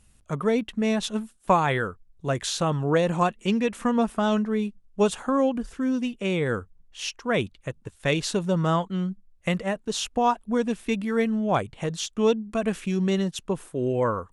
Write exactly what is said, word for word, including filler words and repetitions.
A great mass of fire, like some red-hot ingot from a foundry, was hurled through the air, straight at the face of the mountain and at the spot where the figure in white had stood but a few minutes before.